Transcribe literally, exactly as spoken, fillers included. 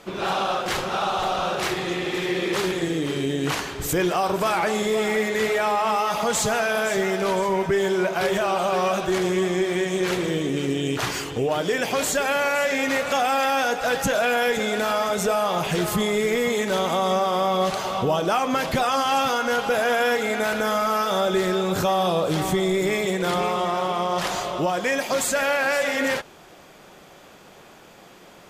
في الأربعين يا حسين بالأيادي وللحسين قد أتينا زاحفينا ولا مكان بيننا للخائفين وللحسين